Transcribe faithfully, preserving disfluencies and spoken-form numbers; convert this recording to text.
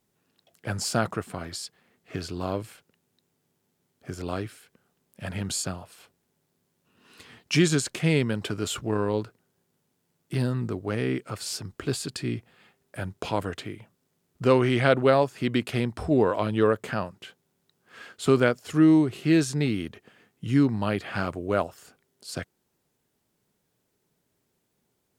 and sacrifice his love, his life, and himself. Jesus came into this world in the way of simplicity and poverty. Though he had wealth, he became poor on your account, so that through his need you might have wealth.